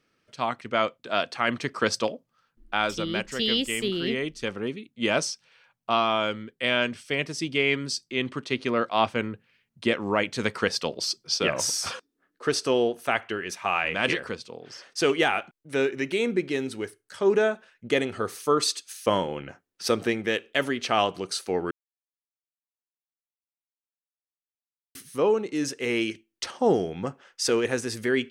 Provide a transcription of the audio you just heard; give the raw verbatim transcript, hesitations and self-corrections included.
talked about uh, time to crystal as T T C. A metric of game creativity. Yes. Um, and fantasy games in particular often get right to the crystals. So yes. Crystal factor is high. Magic here. Crystals. So yeah, the, the game begins with Coda getting her first phone, something that every child looks forward to. Phone is a tome, so it has this very